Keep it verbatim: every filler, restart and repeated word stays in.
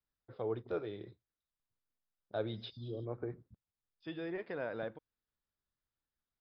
favorita de Avicii o no sé. Sí, yo diría que la, la época